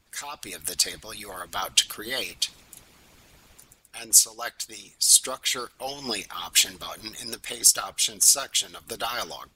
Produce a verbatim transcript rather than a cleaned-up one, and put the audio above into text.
copy of the table you are about to create, and select the Structure Only option button in the Paste Options section of the dialog.